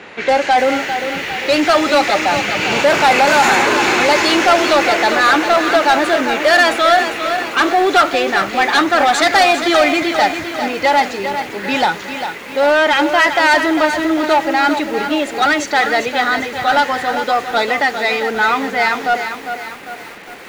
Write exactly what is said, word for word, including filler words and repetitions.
metre काढून तेंका उदक येता मिटर काढलेलो म्हणल्यार तेंका उदक येता म्हणल्यार आमकां उदक हांगासर मिटर आसून आमकां उदक येना पण आमकां रोशेतां येदी व्हडली दितात मिटराची बिलां तर आमकां आतां आजून पासून उदक ना आमची भुरगीं इस्कॉलांत स्टार्ट जाली की हांव इस्कॉलाक वचोंक उदक टॉयलेटाक जाय न्हावंक जाय आमकां